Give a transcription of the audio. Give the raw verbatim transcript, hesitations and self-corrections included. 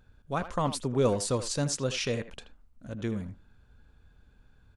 Why prompts the will so senseless shaped a doing?